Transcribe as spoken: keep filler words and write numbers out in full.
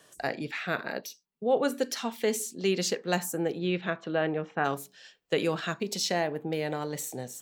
uh, you've had. What was the toughest leadership lesson that you've had to learn yourself that you're happy to share with me and our listeners?